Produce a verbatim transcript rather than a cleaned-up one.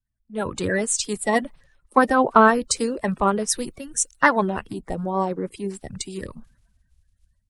"No, dearest," he said, "for though I, too, am fond of sweet things, I will not eat them while I refuse them to you."